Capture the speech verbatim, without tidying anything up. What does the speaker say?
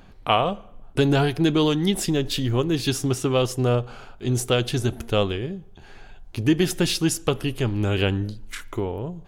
A ten dárek nebylo nic jiného, než že jsme se vás na Instači zeptali, kdybyste šli s Patrikem na randíčko,